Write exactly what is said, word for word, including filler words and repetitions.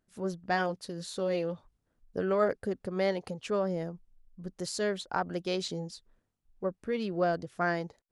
was bound to the soil. The Lord could command and control him, but the serf's obligations were pretty well defined.